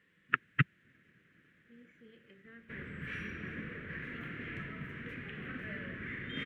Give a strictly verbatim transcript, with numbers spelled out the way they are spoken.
Sí, sí, eso me parece.